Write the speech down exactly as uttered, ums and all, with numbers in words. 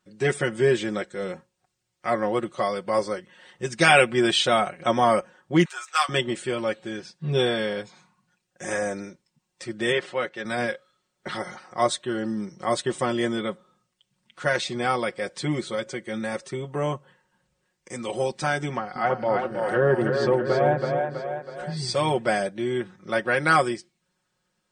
different vision, like a, I don't know what to call it, but I was like, it's gotta be the shot. I'm all, weed does not make me feel like this. Yeah. And today, fucking, I, Oscar, Oscar finally ended up crashing out like at two, so I took a nap too, bro. And the whole time, dude, my eyeballs were hurting so bad. So bad, dude. Like right now, these,